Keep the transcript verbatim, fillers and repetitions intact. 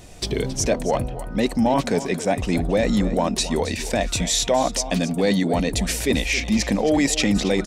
To do it. Step one, make markers exactly where you want your effect to start and then where you want it to finish. These can always change later.